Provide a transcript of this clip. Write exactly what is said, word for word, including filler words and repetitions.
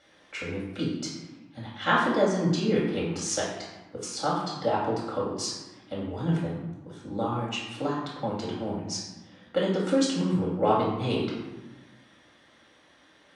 train of feet, and half a dozen deer came to sight with soft dappled coats, and one of them with large, flat-pointed horns. But at the first movement Robin neighed.